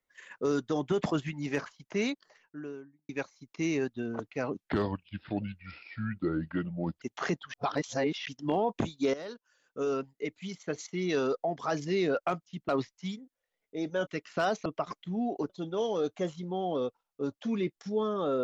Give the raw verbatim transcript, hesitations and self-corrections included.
Euh, dans d'autres universités, le, l'université de Car- Californie du Sud a également été très touchée par S A H rapidement, puis Yale, euh, et puis ça s'est euh, embrasé euh, un petit peu à Austin, et même Texas, partout, en tenant euh, quasiment euh, euh, tous les points euh,